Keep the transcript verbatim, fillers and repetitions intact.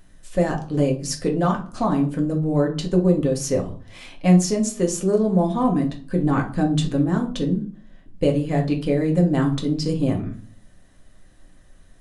Fat Legs could not climb from the board to the windowsill, and since this little Mohammed could not come to the mountain, Betty had to carry the mountain to him.